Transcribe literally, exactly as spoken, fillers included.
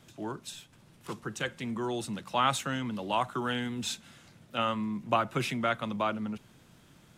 Sports for protecting girls in the classroom, in the locker rooms, um, by pushing back on the Biden administration.